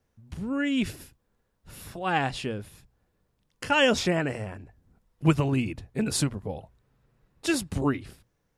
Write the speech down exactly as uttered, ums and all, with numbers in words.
brief flash of Kyle Shanahan with a lead in the Super Bowl. Just brief.